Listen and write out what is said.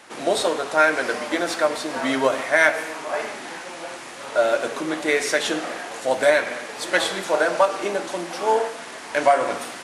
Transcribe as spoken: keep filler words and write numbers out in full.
Most of the time when the beginners comes in, we will have uh, a kumite session for them, especially for them, but in a controlled environment.